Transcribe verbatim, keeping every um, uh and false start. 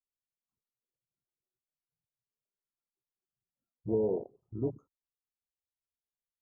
Whoa, look,